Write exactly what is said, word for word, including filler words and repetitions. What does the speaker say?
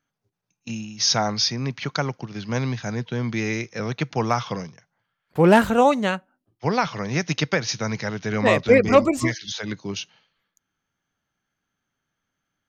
η Suns είναι η πιο καλοκουρδισμένη μηχανή του N B A εδώ και πολλά χρόνια. Πολλά χρόνια? Πολλά χρόνια, γιατί και πέρσι ήταν η καλύτερη ομάδα ναι, του N B A μέχρι τους τελικούς.